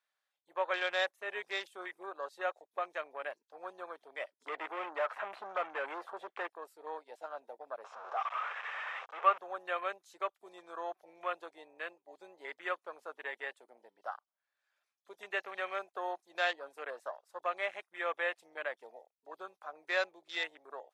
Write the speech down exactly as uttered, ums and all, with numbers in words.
이와 관련해 세르게이 쇼이구 러시아 국방장관은 동원령을 통해 예비군 약 삼십만 명이 소집될 것으로 예상한다고 말했습니다. 이번 동원령은 직업군인으로 복무한 적이 있는 모든 예비역 병사들에게 적용됩니다. 푸틴 대통령은 또 이날 연설에서 서방의 핵 위협에 직면할 경우 모든 방대한 무기의 힘으로